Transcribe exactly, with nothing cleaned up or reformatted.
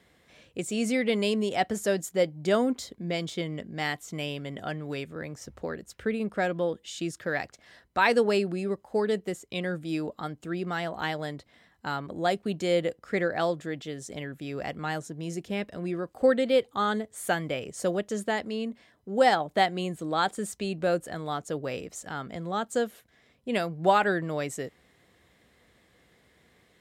It's easier to name the episodes that don't mention Matt's name and unwavering support. It's pretty incredible. She's correct. By the way, we recorded this interview on Three Mile Island, um, like we did Critter Eldridge's interview at Miles of Music Camp, and we recorded it on Sunday. So what does that mean? Well, that means lots of speedboats and lots of waves, um, and lots of, you know, water noises.